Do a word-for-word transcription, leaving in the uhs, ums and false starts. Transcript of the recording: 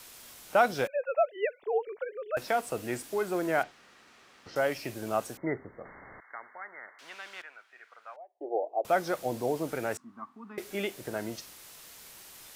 Также начаться для использования окружающие двенадцать месяцев. Компания не намерена перепродавать его, а также он должен приносить доходы или экономические.